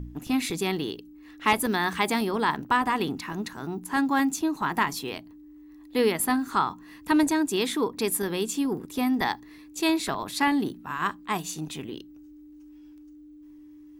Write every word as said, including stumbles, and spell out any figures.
两天时间里，孩子们还将游览八达岭长城，参观清华大学。六月三号，他们将结束这次为期五天的牵手山里娃爱心之旅。